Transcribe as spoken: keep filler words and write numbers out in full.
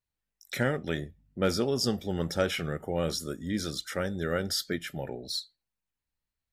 Currently, Mozilla's implementation requires that users train their own speech models.